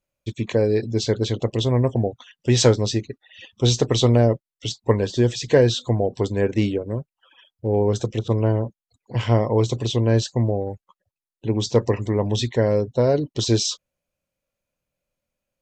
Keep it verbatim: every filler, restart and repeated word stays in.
específica de, de ser de cierta persona, ¿no? Como, pues ya sabes, ¿no? Así que, pues esta persona, pues con el estudio de física es como, pues nerdillo, ¿no? O esta persona, ajá, o esta persona es como, le gusta, por ejemplo, la música tal, pues es,